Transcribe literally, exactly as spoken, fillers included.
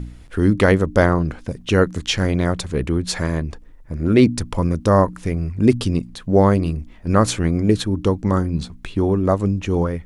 Prue gave a bound that jerked the chain out of Edward's hand and leaped upon the dark thing, licking it, whining, and uttering little dog moans of pure love and joy.